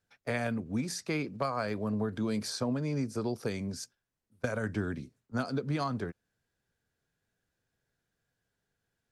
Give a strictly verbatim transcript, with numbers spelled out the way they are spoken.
And we skate by when we're doing so many of these little things that are dirty, not beyond dirty.